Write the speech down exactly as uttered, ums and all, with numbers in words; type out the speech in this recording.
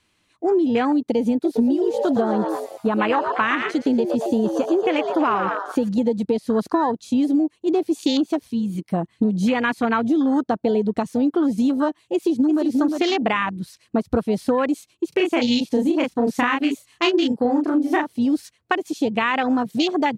um milhão e trezentos mil estudantes, e a maior parte tem deficiência intelectual, seguida de pessoas com autismo e deficiência física. No Dia Nacional de Luta pela Educação Inclusiva, esses números são celebrados, mas professores, especialistas e responsáveis ainda encontram desafios para se chegar a uma verdadeira